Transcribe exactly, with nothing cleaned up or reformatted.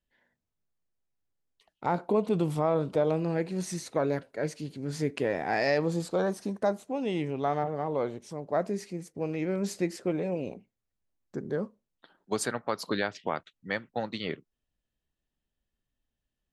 A conta do Valorant, ela não é que você escolhe a a skin que você quer. É você escolhe a skin que tá disponível lá na, na loja. Que são quatro skins disponíveis, você tem que escolher uma. Entendeu? Você não pode escolher as quatro, mesmo com o dinheiro.